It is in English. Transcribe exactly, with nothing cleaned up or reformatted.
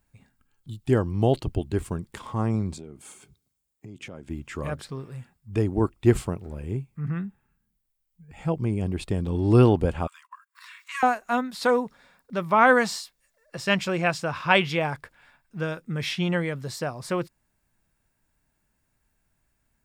There are multiple different kinds of H I V drugs. Absolutely. They work differently. Mm-hmm. Help me understand a little bit how they work. Yeah. Um. So the virus essentially has to hijack the machinery of the cell. So it's